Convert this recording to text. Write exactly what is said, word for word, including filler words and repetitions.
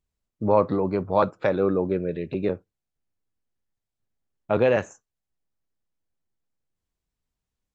बहुत लोग हैं, बहुत फेलो लोग हैं मेरे, ठीक है। अगर ऐस